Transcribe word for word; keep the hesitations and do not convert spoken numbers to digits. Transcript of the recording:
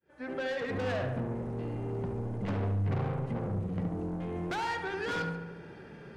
Baby, baby, look.